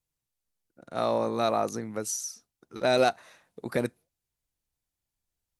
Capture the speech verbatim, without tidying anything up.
اه والله العظيم. بس لا لا. وكانت